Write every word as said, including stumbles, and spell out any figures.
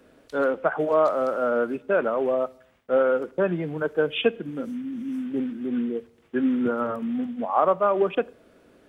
فحوى رسالة. وثانيا هناك شتم للمعارضة وشتم